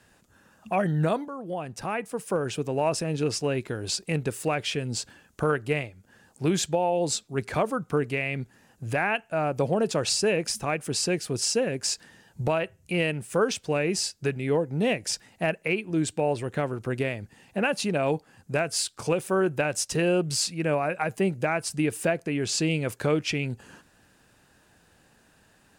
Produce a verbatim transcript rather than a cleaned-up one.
are number one, tied for first with the Los Angeles Lakers in deflections per game. Loose balls recovered per game, that uh, the Hornets are sixth, tied for sixth with six. But in first place, the New York Knicks at eight loose balls recovered per game. And that's, you know, that's Clifford, that's Tibbs. You know, I, I think that's the effect that you're seeing of coaching